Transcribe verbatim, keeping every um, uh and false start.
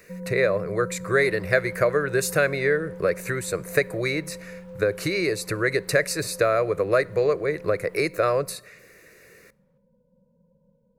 tail. It works great in heavy cover this time of year, like through some thick weeds. The key is to rig it Texas style with a light bullet weight, like an eighth ounce,